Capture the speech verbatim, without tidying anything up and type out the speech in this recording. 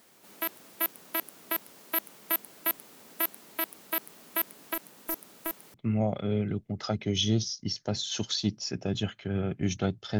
Moi, heu, le contrat que j'ai, s il se passe sur site, c'est-à-dire que je dois être présent